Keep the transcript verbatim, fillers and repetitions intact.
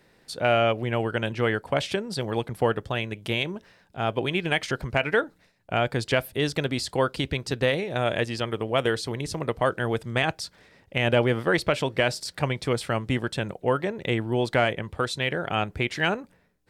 Uh, we know we're going to enjoy your questions, and we're looking forward to playing the game. Uh, but we need an extra competitor because uh, Jeff is going to be scorekeeping today uh, as he's under the weather. So we need someone to partner with Matt. And uh, we have a very special guest coming to us from Beaverton, Oregon, a Rules Guy impersonator on Patreon.